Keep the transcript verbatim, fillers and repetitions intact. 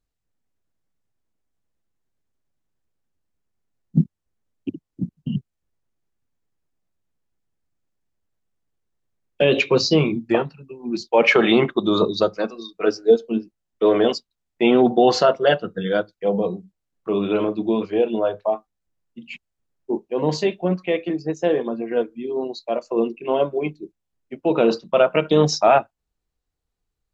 É, tipo assim, dentro do esporte olímpico, dos os atletas brasileiros, por- pelo menos, tem o Bolsa Atleta, tá ligado? Que é o, ba- o programa do governo lá e pá. E, tipo, eu não sei quanto que é que eles recebem, mas eu já vi uns caras falando que não é muito. E, pô, cara, se tu parar pra pensar,